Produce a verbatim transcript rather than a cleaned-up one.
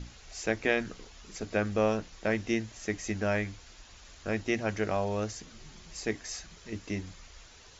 second September nineteen sixty nine, nineteen hundred hours six eighteen.